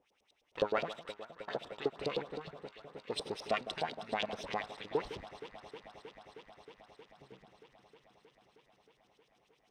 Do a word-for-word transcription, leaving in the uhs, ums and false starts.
The right of the table is the center minus one figure.